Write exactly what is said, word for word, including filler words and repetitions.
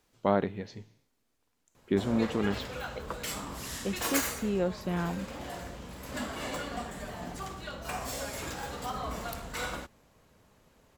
pares y así. Pienso mucho en eso. Es que sí, o sea,